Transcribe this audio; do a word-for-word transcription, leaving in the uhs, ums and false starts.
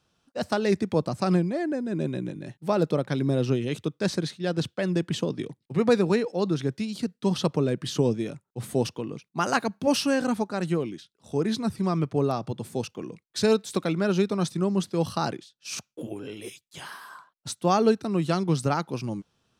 Δεν θα λέει τίποτα. Θα είναι ναι, ναι, ναι, ναι, ναι, ναι. Βάλε τώρα Καλημέρα Ζωή. Έχει το τέσσερις χιλιάδες πέντε επεισόδιο. Το οποίο, by the way, όντως, γιατί είχε τόσα πολλά επεισόδια ο Φόσκολος. Μαλάκα, πόσο έγραφε ο Καριόλης. Χωρίς να θυμάμαι πολλά από το Φόσκολο. Ξέρω ότι στο Καλημέρα Ζωή ήταν ο αστυνόμος Θεοχάρης. Σκουλίκια. Στο άλλο ήταν ο Γιάνγκος Δράκος, νομίζω.